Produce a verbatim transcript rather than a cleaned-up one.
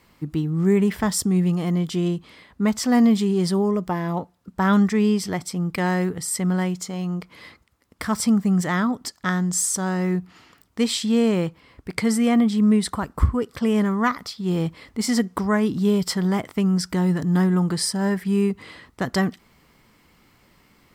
It'd be really fast-moving energy. Metal energy is all about boundaries, letting go, assimilating, cutting things out. And so this year, because the energy moves quite quickly in a rat year, this is a great year to let things go that no longer serve you, that don't